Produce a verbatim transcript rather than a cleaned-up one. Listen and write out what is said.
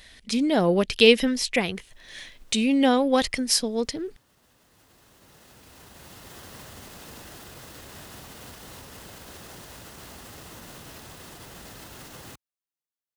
Do you know what gave him strength? Do you know what consoled him?